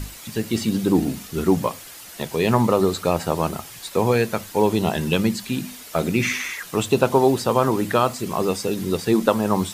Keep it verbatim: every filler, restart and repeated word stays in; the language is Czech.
třicet tisíc druhů zhruba, jako jenom brazilská savana. Z toho je tak polovina endemických a když prostě takovou savanu vykácím a zase, zase ju tam jenom